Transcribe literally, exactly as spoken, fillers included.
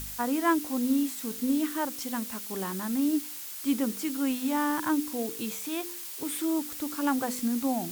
आरो रांख'नि सुतनि हार थिरांथाखौ लानानै दिदोमथि गैयैआ आंखौ एसे उसु खुथु खालामगासिनो दं।